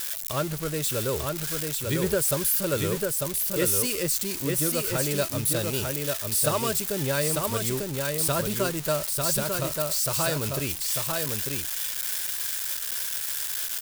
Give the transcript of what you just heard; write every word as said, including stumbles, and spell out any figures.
ఆంధ్రప్రదేశ్లలో ఆంధ్రప్రదేశ్లో వివిధ సంస్థలలో వివిధ సంస్థలలో ఎస్సీ ఎస్టీ ఉద్యోగ ఖాళీల అంశాన్ని సామాజిక న్యాయం మరియు న్యాయం సాధికారిత సాధికారిత సహాయ మంత్రి సహాయ మంత్రి